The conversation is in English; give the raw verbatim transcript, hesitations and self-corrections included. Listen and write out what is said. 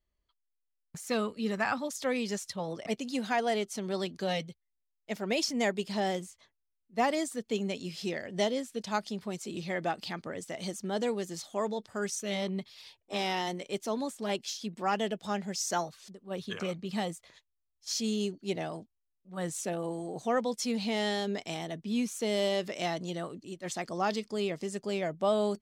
So, you know, that whole story you just told, I think you highlighted some really good information there, because that is the thing that you hear. That is the talking points that you hear about Kemper, is that his mother was this horrible person. And it's almost like she brought it upon herself, what he yeah. did, because she, you know, was so horrible to him and abusive and, you know, either psychologically or physically or both.